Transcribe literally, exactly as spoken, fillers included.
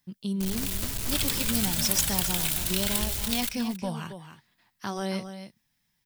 iným, nepochybne nám zostávala viera v nejakého Boha. Ale